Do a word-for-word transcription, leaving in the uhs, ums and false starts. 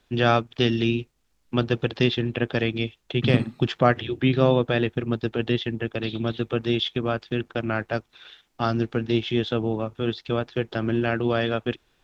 Punjab, Delhi, Madhya Pradesh inter करेंगे, ठीक है। हम्म। कुछ पार्ट यूपी का होगा पहले, फिर मध्य प्रदेश इंटर करेंगे, मध्य प्रदेश के बाद फिर कर्नाटक, आंध्र प्रदेश, ये सब होगा। फिर उसके बाद फिर तमिलनाडु आएगा, फिर